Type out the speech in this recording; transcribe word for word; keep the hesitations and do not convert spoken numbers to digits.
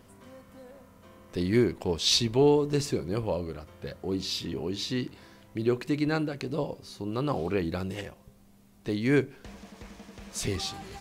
っていうこう脂肪ですよね。フォアグラって美味しい美味しい魅力的なんだけど、そんなのは俺はいらねえよっていう精神です。